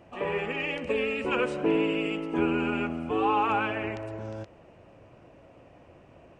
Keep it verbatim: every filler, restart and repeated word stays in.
Dem dieses Lied gefeiht.